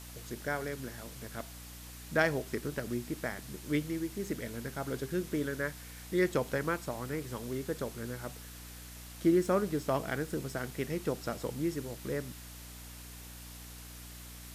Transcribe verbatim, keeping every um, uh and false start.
หกสิบเก้าเล่มแล้วนะครับได้หกสิบตั้งแต่วีคที่แปดวีคนี้วีคที่สิบเอ็ดแล้วนะครับเราจะครึ่งปีแล้วนะนี่จะจบไตรมาสสองในอีกสองวีคก็จบแล้วนะครับคีย์ที่ สองจุดสอง อ่านหนังสือภาษาอังกฤษให้จบสะสมยี่สิบหกเล่ม